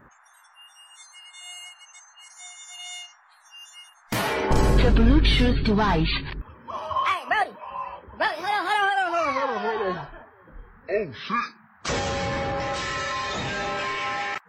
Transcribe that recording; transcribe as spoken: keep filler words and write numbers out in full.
The Bluetooth device. Hey, Brody. Brody, hold on, hold on, hold on, hold on, hold on, hold on. Oh, shit.